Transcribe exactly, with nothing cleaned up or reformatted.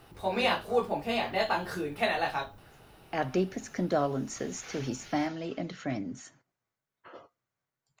ผมไม่อยากพูดผมแค่อยากได้ตังค์คืนแค่นั้นแหละครับ Our deepest condolences to his family and friends